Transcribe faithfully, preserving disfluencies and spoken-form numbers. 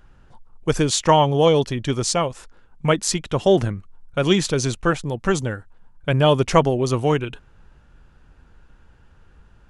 with his strong loyalty to the South, might seek to hold him, at least as his personal prisoner, and now the trouble was avoided.